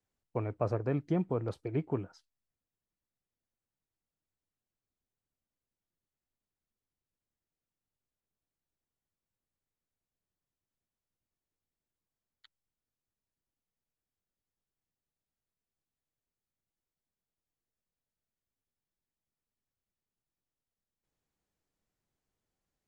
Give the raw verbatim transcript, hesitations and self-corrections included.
con el pasar del tiempo de las películas.